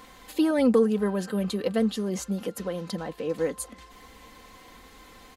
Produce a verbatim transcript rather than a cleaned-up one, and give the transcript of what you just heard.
feeling Believer was going to eventually sneak its way into my favorites.